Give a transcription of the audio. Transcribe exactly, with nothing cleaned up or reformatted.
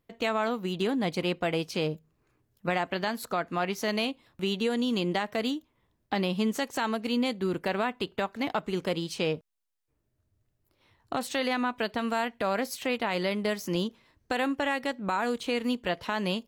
હત્યાવાળો video નજરે પડે છે. વડાપ્રધાન સ્કોટ મોરિસને વિડીયોની નિંદા કરી અને હિંસક સામગ્રીને દૂર કરવા ટિકટોકને અપીલ કરી છે. ઓસ્ટ્રેલિયામાં પ્રથમવાર ટોરસ સ્ટ્રેટ આઇલેન્ડર્સની પરંપરાગત બાળ ઉછેરની પ્રથાને